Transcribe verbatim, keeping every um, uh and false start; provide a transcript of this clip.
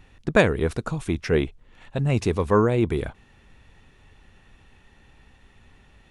the berry of the coffee tree, a native of Arabia.